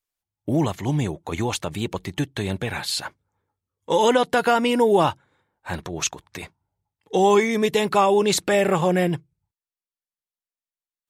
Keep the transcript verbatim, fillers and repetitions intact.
Olaf lumiukko juosta viipotti tyttöjen perässä. Odottakaa minua, hän puuskutti. Oi, miten kaunis perhonen!